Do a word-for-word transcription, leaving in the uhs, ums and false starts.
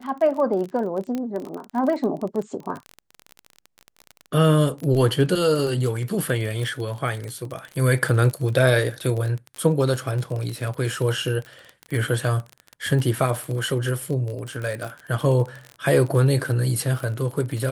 它背后的一个逻辑是什么呢？他为什么会不喜欢？呃，我觉得有一部分原因是文化因素吧，因为可能古代就文中国的传统以前会说是，比如说像身体发肤受之父母之类的，然后还有国内可能以前很多会比较